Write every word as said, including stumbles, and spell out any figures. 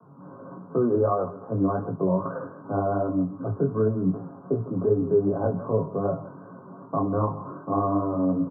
Through the I attenuator block, um, I should read fifty D B output, but I'm not. Um,